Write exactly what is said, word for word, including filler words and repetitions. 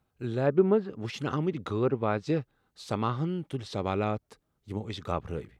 لیبہِ منٛز وُچھنہٕ آمٕتۍ غٲر واضح سماہن تُلۍ سوالات یِمو أسۍ گھابرٲوۍ ۔